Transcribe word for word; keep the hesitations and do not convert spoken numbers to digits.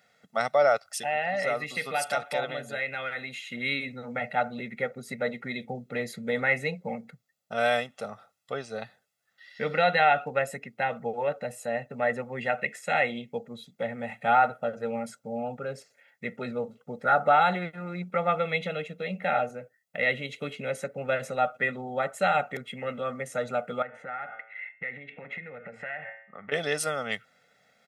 mais barato. Que é, existem plataformas aí na O L X, no Mercado Livre, que é possível adquirir com preço bem mais em conta. É, então. Pois é. Meu brother, a conversa aqui tá boa, tá certo, mas eu vou já ter que sair, vou pro supermercado, fazer umas compras, depois vou pro trabalho e, e provavelmente à noite eu tô em casa. Aí a gente continua essa conversa lá pelo WhatsApp, eu te mando uma mensagem lá pelo WhatsApp e a gente continua, tá certo? Beleza, meu amigo.